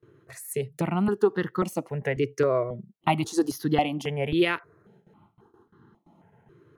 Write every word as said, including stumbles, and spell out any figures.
Sì. Tornando al tuo percorso, appunto, hai detto hai deciso di studiare ingegneria.